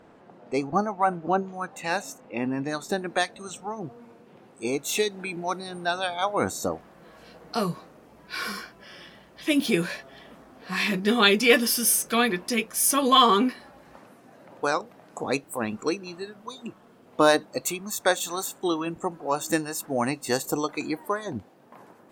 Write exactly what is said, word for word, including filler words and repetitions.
They want to run one more test, and then they'll send him back to his room. It shouldn't be more than another hour or so. Oh, thank you. I had no idea this was going to take so long. Well, quite frankly, neither did we. But a team of specialists flew in from Boston this morning just to look at your friend.